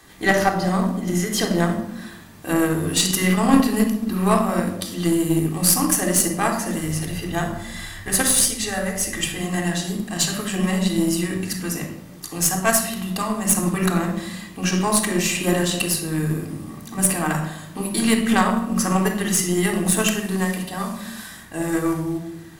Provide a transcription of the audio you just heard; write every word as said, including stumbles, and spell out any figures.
Il attrape bien, il les étire bien. Euh, J'étais vraiment étonnée de voir euh, qu'il les... On sent que ça les sépare, que ça les, ça les fait bien. Le seul souci que j'ai avec, c'est que je fais une allergie. À chaque fois que je le mets, j'ai les yeux explosés. Donc ça passe au fil du temps, mais ça me brûle quand même. Donc je pense que je suis allergique à ce mascara-là. Donc il est plein, donc ça m'embête de le laisser vieillir. Donc soit je vais le donner à quelqu'un, euh, ou